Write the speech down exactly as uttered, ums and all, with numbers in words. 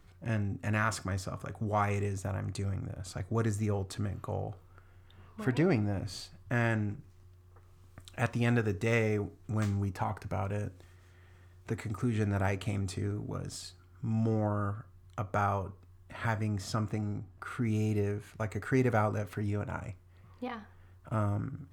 and, and ask myself, like, why it is that I'm doing this. Like, what is the ultimate goal right. for doing this? And at the end of the day, when we talked about it, the conclusion that I came to was more about having something creative, like a creative outlet for you and I. Yeah. Um,